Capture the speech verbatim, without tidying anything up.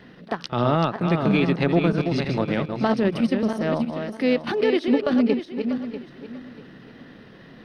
딱. 아, 근데 그게 이제 대법원에서 뒤집힌 거네요. 맞아요, 뒤집혔어요. 그 판결이 주목받는 게